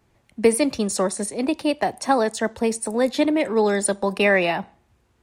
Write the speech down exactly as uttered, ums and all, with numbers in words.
Byzantine sources indicate that Telets replaced the legitimate rulers of Bulgaria.